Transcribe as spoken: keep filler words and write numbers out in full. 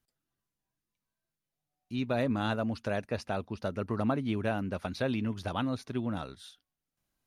I B M ha demostrat que està al costat del programari lliure en defensar Linux davant els tribunals.